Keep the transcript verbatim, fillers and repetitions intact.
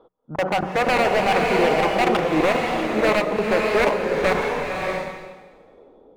defensor de les energies alternatives i de l'aplicació de